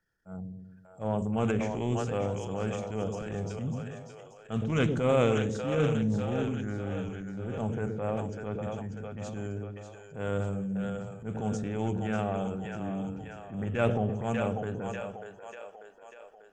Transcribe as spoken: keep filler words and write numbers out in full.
Avancement des choses, ça, ça va juste rester ainsi. Dans tous les cas, euh, s'il y a du nouveau, je, je vais t'en faire part, histoire que tu puisses euh, me conseiller ou bien euh, m'aider à comprendre en fait.